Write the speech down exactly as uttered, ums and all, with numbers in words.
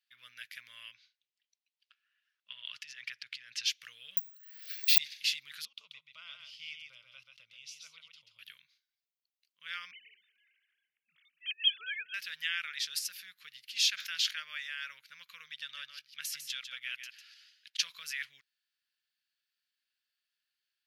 van nekem a, a tizenkettő kilences Pro, és így, és így mondjuk az utóbbi pár hétben vettem észre, hogy itthon vagyom. Olyan... Lehet, hogy a nyárral is összefügg, hogy így kisebb táskával járok, nem akarom így a nagy messenger baget, csak azért húr.